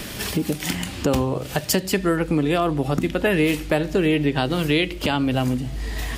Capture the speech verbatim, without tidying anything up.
ठीक है। तो अच्छे अच्छे प्रोडक्ट मिल गए और बहुत ही, पता है रेट, पहले तो रेट दिखा दूँ, रेट क्या मिला मुझे।